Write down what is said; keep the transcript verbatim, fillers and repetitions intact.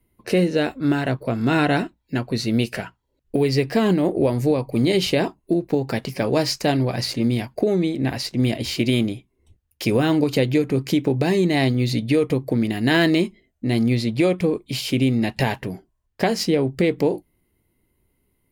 keza mara kwa mara na kuzimika. Uwezekano wa mvua kunyesha upo katika wastani wa asilimia kumi na asilimia ishirini. Kiwango cha joto kipo baina ya nyuzi joto kumi na nane na nyuzi joto ishirini na tatu. Kasi ya upepo